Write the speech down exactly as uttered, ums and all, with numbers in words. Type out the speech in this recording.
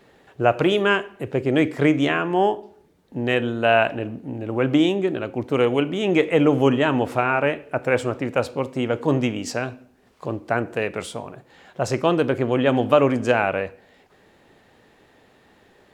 La prima è perché noi crediamo nel, nel, nel well-being, nella cultura del well-being, e lo vogliamo fare attraverso un'attività sportiva condivisa con tante persone. La seconda è perché vogliamo valorizzare